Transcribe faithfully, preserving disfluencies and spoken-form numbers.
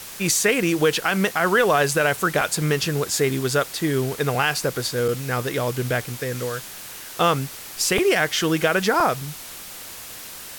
Sadie, which I, I realized that I forgot to mention what Sadie was up to in the last episode, now that y'all have been back in Thandor. Um, Sadie actually got a job.